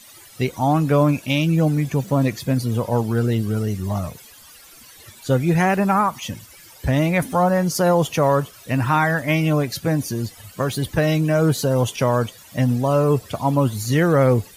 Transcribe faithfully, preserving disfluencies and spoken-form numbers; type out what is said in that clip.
the ongoing annual mutual fund expenses are really, really low. So if you had an option, paying a front-end sales charge and higher annual expenses versus paying no sales charge and low to almost zero